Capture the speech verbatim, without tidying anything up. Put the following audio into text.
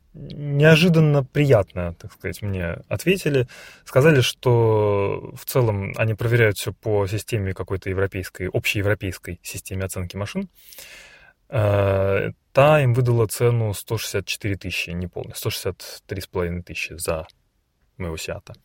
неожиданно приятно, так сказать, мне ответили. Сказали, что в целом они проверяют все по системе какой-то европейской, общеевропейской системе оценки машин. Та им выдала цену сто шестьдесят четыре тысячи, не полная, сто шестьдесят три с половиной тысячи за моего Сиата.